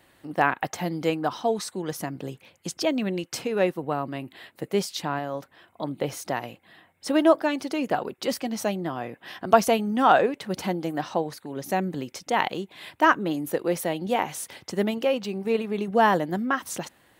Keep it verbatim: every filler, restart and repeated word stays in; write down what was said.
that attending the whole school assembly is genuinely too overwhelming for this child on this day. So we're not going to do that. We're just going to say no. And by saying no to attending the whole school assembly today, that means that we're saying yes to them engaging really, really well in the maths lesson.